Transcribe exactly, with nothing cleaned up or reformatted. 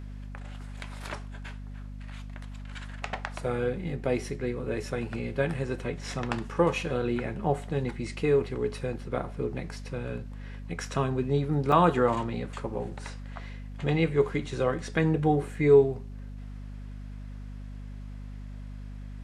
So yeah, basically what they're saying here, don't hesitate to summon Prosh early and often. If he's killed, he'll return to the battlefield next turn, next time with an even larger army of kobolds. Many of your creatures are expendable. Fuel